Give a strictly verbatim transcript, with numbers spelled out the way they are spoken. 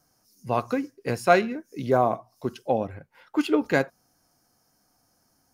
वाक़ई ऐसा ही है या कुछ और है? कुछ लोग कहते